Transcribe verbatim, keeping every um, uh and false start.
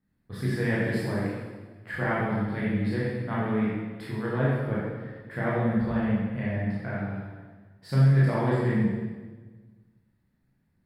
Mostly say I've just, like, traveled and played music, not really tour life, but traveling and playing, and, uh, something that's always been